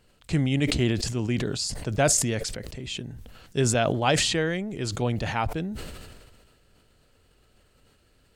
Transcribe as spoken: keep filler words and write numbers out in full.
communicated to the leaders that that's the expectation, is that life sharing is going to happen.